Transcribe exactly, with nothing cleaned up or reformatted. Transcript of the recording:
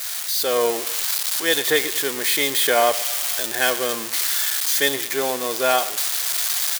So we had to take it to a machine shop and have them finish drilling those out.